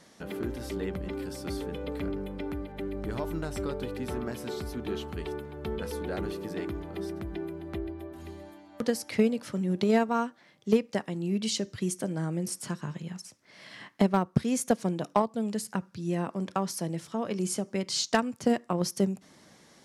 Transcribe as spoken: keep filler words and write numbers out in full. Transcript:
erfülltes Leben in Christus finden können. Wir hoffen, dass Gott durch diese Message zu dir spricht und dass du dadurch gesegnet wirst. Als Herodes König von Judäa war, lebte ein jüdischer Priester namens Zacharias. Er war Priester von der Ordnung des Abia und auch seine Frau Elisabeth stammte aus dem